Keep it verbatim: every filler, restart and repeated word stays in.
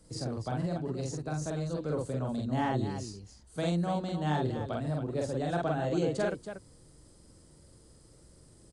O sea, los panes de hamburguesa están saliendo pero fenomenales. Fenomenales los panes de hamburguesa. Ya en la panadería de Char